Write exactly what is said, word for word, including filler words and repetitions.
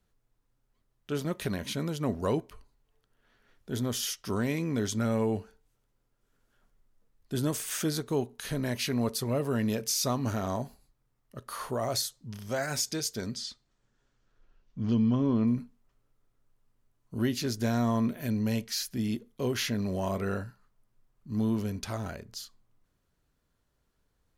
There's no connection. There's no rope. There's no string. There's no, there's no physical connection whatsoever. And yet somehow, across vast distance, the moon reaches down and makes the ocean water move in tides.